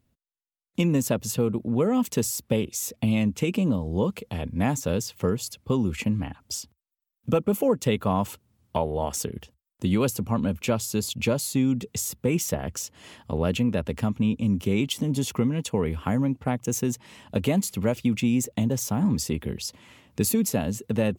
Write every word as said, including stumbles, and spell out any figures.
In this episode, we're off to space and taking a look at NASA's first pollution maps. But before takeoff, a lawsuit. The U S Department of Justice just sued SpaceX, alleging that the company engaged in discriminatory hiring practices against refugees and asylum seekers. The suit says that